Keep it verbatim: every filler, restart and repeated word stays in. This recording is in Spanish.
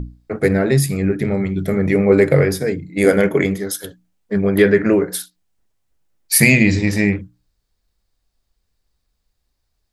los penales y en el último minuto metió un gol de cabeza y, y ganó el Corinthians el, el Mundial de Clubes. Sí, sí, sí.